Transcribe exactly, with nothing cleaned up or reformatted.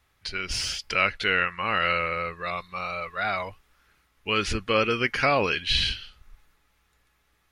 Doctor Amara Rama Rao was the butt of the college.